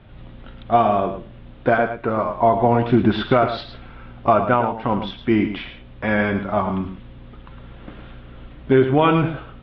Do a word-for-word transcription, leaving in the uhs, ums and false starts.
uh, that uh, are going to discuss uh, Donald Trump's speech. And um, there's one